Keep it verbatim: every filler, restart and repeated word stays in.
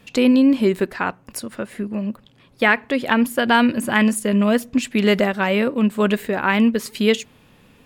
stehen Ihnen Hilfekarten zur Verfügung. Jagd durch Amsterdam ist eines der neuesten Spiele der Reihe und wurde für ein bis vier